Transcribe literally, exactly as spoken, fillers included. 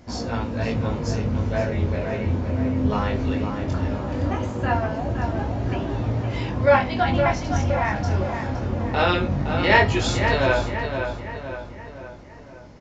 um, icons in very, very lively. That's uh, uh, right. Have you got any questions for out? Um, yeah, just. Uh,